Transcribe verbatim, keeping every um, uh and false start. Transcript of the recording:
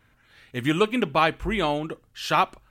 If you're looking to buy pre-owned, shop